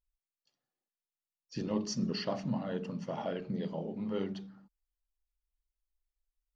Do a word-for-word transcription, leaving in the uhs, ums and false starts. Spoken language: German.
Sie nutzen Beschaffenheit und Verhalten ihrer Umwelt